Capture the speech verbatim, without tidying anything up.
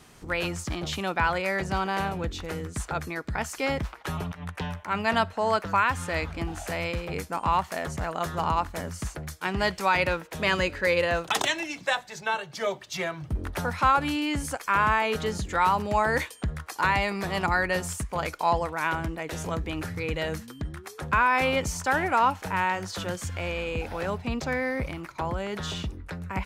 raised in Chino Valley, Arizona, which is up near Prescott. I'm gonna pull a classic and say The Office. I love The Office. I'm the Dwight of Manly Creative. Identity theft is not a joke, Jim. For hobbies, I just draw more. I'm an artist, like, all around. I just love being creative. I started off as just a oil painter in college. I